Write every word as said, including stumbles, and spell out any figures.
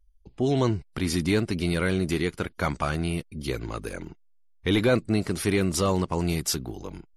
Пулман – президент и генеральный директор компании «Генмодем». Элегантный конференц-зал наполняется гулом.